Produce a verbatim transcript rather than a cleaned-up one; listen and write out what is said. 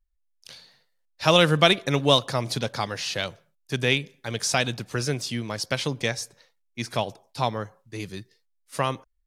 Hello, everybody, and welcome to The Commerce Show. Today, I'm excited to present to you my special guest. He's called Tomer David from